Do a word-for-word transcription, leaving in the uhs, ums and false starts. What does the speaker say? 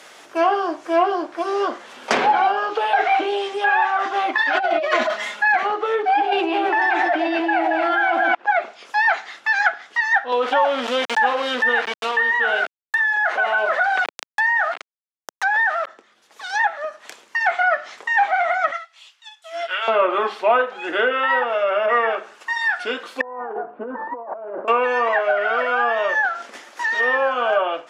Go, go, go! Albertina, Albertina! Albertina, Albertina! Oh, it's always like, it's always like, it's always like. Oh. Yeah, they're fighting, yeah! Tick fight, tick fight, oh, yeah! Yeah!